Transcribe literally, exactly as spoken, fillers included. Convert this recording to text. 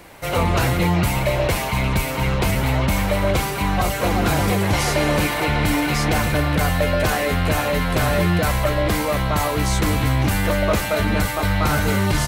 Sulit at bilis, lakad kapit, kahit, kahit, kahit kapag luwa, pawis, sulit, di ka pa ba napapagod?